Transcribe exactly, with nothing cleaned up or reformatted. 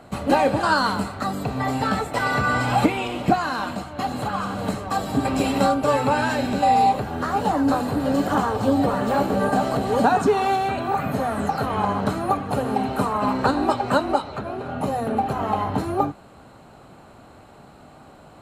来吧 Pinka I am a Pinka You wanna be the queen 같이 안마 안마